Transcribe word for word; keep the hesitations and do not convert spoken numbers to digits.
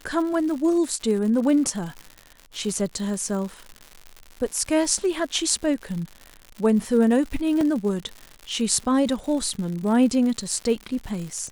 come when the wolves do in the winter, she said to herself. But scarcely had she spoken, when through an opening in the wood she spied a horseman riding at a stately pace.